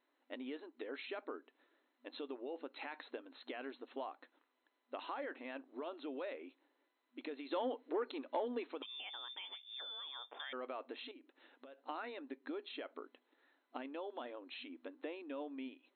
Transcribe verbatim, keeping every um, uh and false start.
and he isn't their shepherd. And so the wolf attacks them and scatters the flock. The hired hand runs away because he's working only for the about the sheep. But I am the good shepherd. I know my own sheep, and they know me.